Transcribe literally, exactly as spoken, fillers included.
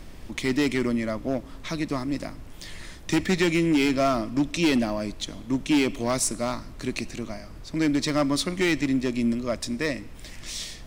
계대 결혼이라고 하기도 합니다. 대표적인 예가 룻기에 나와 있죠. 룻기에 보아스가 그렇게 들어가요. 성도님들, 제가 한번 설교해 드린 적이 있는 것 같은데